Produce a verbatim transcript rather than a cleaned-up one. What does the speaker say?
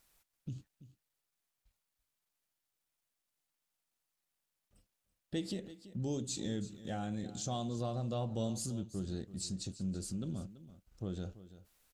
Peki bu e, yani şu anda zaten daha bağımsız bir proje için çekimdesin değil mi? Proje.